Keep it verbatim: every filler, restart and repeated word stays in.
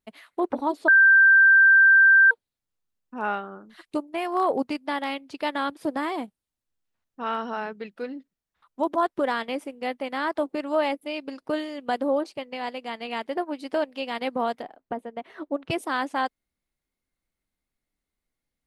वो बहुत सौ- हाँ तुमने वो उदित नारायण जी का नाम सुना है? हाँ हाँ बिल्कुल। वो बहुत पुराने सिंगर थे ना, तो फिर वो ऐसे बिल्कुल मदहोश करने वाले गाने गाते, तो मुझे तो उनके गाने बहुत पसंद है। उनके साथ साथ